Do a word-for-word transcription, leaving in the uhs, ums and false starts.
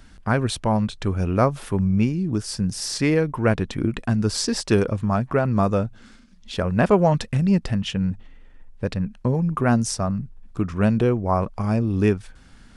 I respond to her love for me with sincere gratitude, and the sister of my grandmother shall never want any attention that an own grandson could render while I live.